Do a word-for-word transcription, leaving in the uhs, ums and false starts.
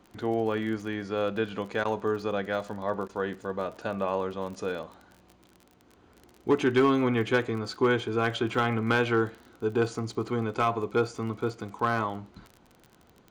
tool. I use these uh, digital calipers that I got from Harbor Freight for about ten dollars on sale. What you're doing when you're checking the squish is actually trying to measure the distance between the top of the piston and the piston crown.